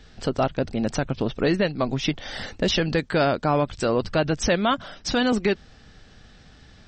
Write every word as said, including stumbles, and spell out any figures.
ცოტა არ გადგინათ საქართველოს პრეზიდენტმა გუშინ და შემდეგ გავაგრძელოთ გადაცემა. სვენელს